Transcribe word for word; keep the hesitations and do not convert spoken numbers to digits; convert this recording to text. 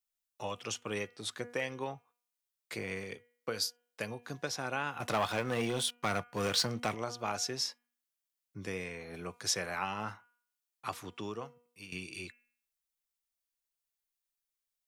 otros proyectos que tengo que pues tengo que empezar a, a trabajar en ellos para poder sentar las bases de lo que será a futuro y, y